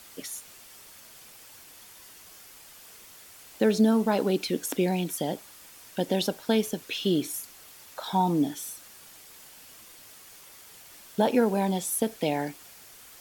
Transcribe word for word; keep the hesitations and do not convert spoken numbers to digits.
Yes. There's no right way to experience it, but there's a place of peace, calmness. Let your awareness sit there